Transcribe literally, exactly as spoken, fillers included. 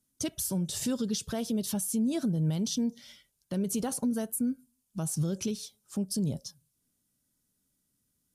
Tipps und führe Gespräche mit faszinierenden Menschen, damit sie das umsetzen, was wirklich funktioniert.